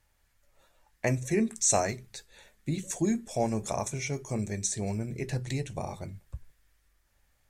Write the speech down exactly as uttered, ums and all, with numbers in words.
Ein Film zeigt, wie früh pornografische Konventionen etabliert waren.